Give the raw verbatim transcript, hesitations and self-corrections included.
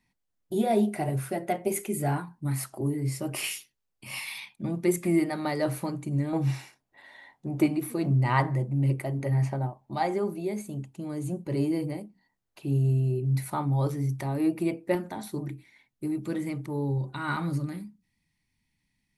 E aí, cara, eu fui até pesquisar umas coisas, só que não pesquisei na melhor fonte, não. Não entendi foi nada de mercado internacional. Mas eu vi, assim, que tinha umas empresas, né, que muito famosas e tal, e eu queria te perguntar sobre. Eu vi, por exemplo, a Amazon, né?